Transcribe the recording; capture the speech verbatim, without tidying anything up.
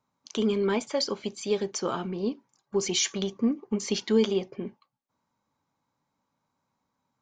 gingen meist als Offiziere zur Armee, wo sie spielten und sich duellierten.